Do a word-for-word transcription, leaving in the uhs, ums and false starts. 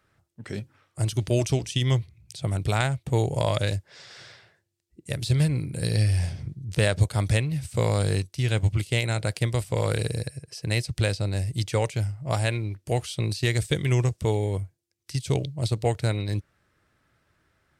Okay. Og han skulle bruge to timer, som han plejer, på at øh, jamen, simpelthen øh, være på kampagne for øh, de republikanere, der kæmper for øh, senatorpladserne i Georgia. Og han brugte sådan cirka fem minutter på de to, og så brugte han en